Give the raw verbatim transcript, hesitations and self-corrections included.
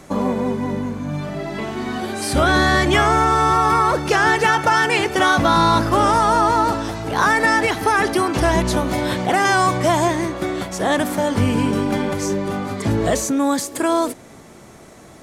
Sueño que haya pan y trabajo, que a nadie falte un techo. Creo que ser feliz es nuestro